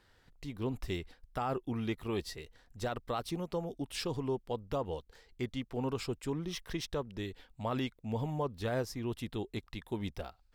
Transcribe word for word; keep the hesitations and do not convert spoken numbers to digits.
একটি গ্রন্থে তার উল্লেখ রয়েছে, যার প্রাচীনতম উৎস হল পদ্মাবত। এটি পনেরোশো চল্লিশ খ্রিস্টাব্দে মালিক মুহাম্মদ জায়াসি রচিত একটি কবিতা।